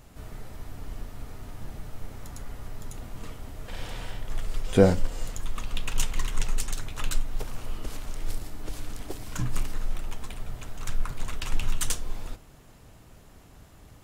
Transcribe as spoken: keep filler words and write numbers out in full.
Так.